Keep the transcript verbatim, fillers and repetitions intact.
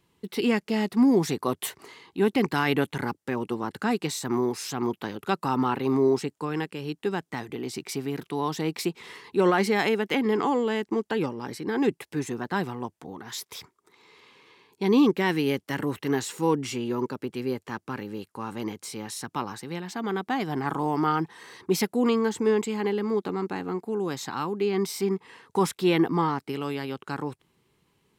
Iäkkäät muusikot, joiden taidot rappeutuvat kaikessa muussa, mutta jotka kamarimuusikkoina kehittyvät täydellisiksi virtuoseiksi, jollaisia eivät ennen olleet, mutta jollaisina nyt pysyvät aivan loppuun asti. Ja niin kävi, että ruhtinas Foggi, jonka piti viettää pari viikkoa Venetsiassa, palasi vielä samana päivänä Roomaan, missä kuningas myönsi hänelle muutaman päivän kuluessa audienssin koskien maatiloja, jotka ruht...